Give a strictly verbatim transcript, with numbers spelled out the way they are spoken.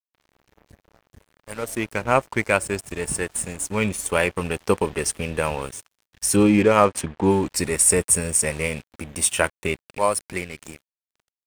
And also, you can have quick access to the settings when you swipe from the top of the screen downwards. So you don't have to go to the settings and then be distracted whilst playing a game.